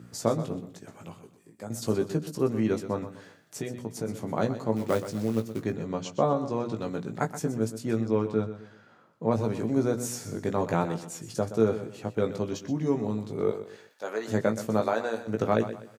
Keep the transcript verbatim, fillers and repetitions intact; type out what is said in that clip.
interessant und ja, waren auch ganz tolle Tipps drin, wie dass man zehn Prozent vom Einkommen gleich zum Monatsbeginn immer sparen sollte, damit in Aktien investieren sollte. Und was habe ich umgesetzt? Genau gar nichts. Ich dachte, ich habe ja ein tolles Studium und äh, da werde ich ja ganz von alleine mit rein